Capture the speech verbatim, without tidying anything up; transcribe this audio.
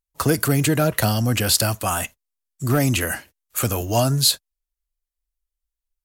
Click Grainger dot com or just stop by. Grainger, for the ones